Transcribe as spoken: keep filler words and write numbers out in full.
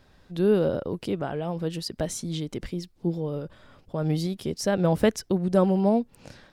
De, euh, ok, bah là, en fait, je sais pas si j'ai été prise pour, euh, pour ma musique et tout ça. Mais en fait, au bout d'un moment,